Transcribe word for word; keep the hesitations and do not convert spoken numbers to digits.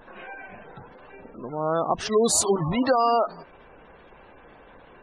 Nochmal Abschluss und wieder